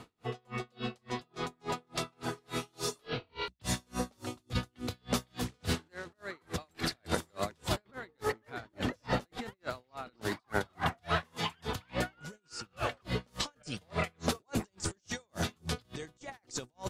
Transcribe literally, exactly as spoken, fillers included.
very uptight dogs. They're very good companions. They give you a lot in return. Racing, hunting, one thing's for sure. They're jacks of all